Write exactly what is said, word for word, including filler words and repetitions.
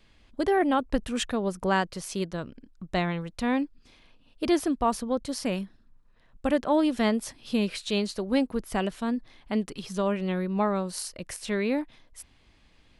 Whether or not Petrushka was glad to see the Baron return, it is impossible to say. But at all events, he exchanged a wink with Selifan, and his ordinary morose exterior